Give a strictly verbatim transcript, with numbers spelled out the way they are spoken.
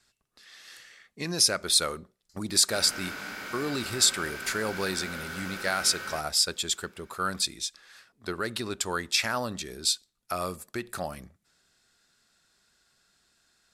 In this episode, we discuss the early history of trailblazing in a unique asset class such as cryptocurrencies, the regulatory challenges of Bitcoin,